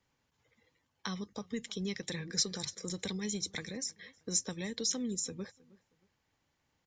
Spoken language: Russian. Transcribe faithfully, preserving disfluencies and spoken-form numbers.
А вот попытки некоторых государств затормозить прогресс заставляют усомниться в их.